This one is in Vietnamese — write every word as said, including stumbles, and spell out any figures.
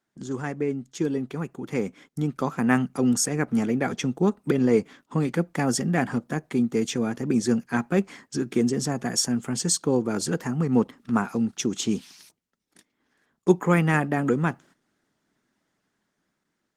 Dù hai bên chưa lên kế hoạch cụ thể, nhưng có khả năng ông sẽ gặp nhà lãnh đạo Trung Quốc bên lề hội nghị cấp cao Diễn đàn Hợp tác Kinh tế Châu Á-Thái Bình Dương a pếch dự kiến diễn ra tại San Francisco vào giữa tháng mười một mà ông chủ trì. Ukraine đang đối mặt